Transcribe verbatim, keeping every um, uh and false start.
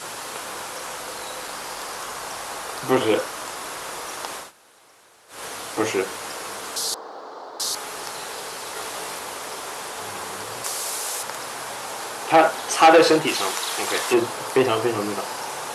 不是，不是，它插在身体上 ，OK， 这非常非常知道。